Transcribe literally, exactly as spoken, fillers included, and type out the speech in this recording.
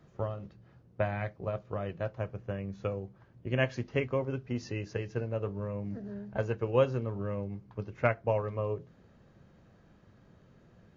front, back, left, right, that type of thing. So you can actually take over the P C, say it's in another room, mm-hmm. as if it was in the room with the trackball remote.